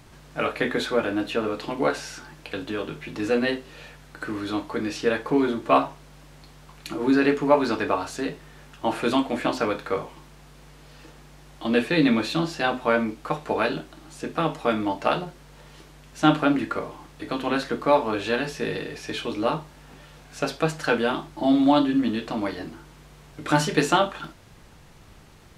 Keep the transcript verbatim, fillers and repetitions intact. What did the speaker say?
Alors quelle que soit la nature de votre angoisse, qu'elle dure depuis des années, que vous en connaissiez la cause ou pas, vous allez pouvoir vous en débarrasser en faisant confiance à votre corps. En effet, une émotion, c'est un problème corporel, c'est pas un problème mental, c'est un problème du corps. Et quand on laisse le corps gérer ces, ces choses-là, ça se passe très bien en moins d'une minute en moyenne. Le principe est simple,